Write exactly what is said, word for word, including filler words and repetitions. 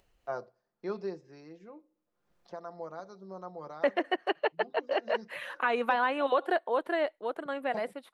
Eu desejo que a namorada do meu namorado nunca envelheça. Aí vai lá em outra, outra, outra não envelhece, eu te